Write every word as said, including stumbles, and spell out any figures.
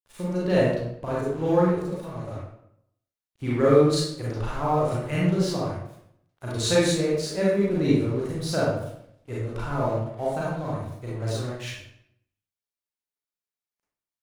from the dead by the glory of the Father. He rose in the power of an endless life and associates every believer with himself in the power of that life in resurrection.